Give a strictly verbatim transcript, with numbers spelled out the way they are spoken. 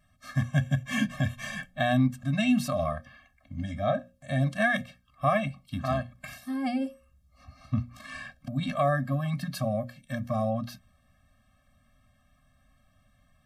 And the names are Mega and Eric. Hi, you two. Hi. Hi. We are going to talk about